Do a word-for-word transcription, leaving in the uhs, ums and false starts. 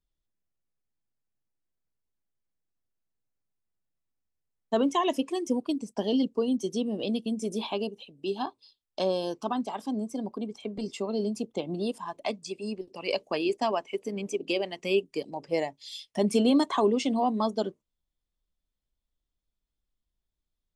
طب أنتِ على فكرة أنتِ ممكن تستغلّي الpoint دي بما إنِّك أنتِ دي حاجة بتحبيها، آآ طبعًا أنتِ عارفة إن أنتِ لمّا تكوني بتحبي الشغل اللي أنتِ بتعمليه، فهتأدّي فيه بطريقة كويسة وهتحسّي إن أنتِ ب جايبة نتايج مبهرة، فأنتِ ليه ما تحاولوش إن هو مصدر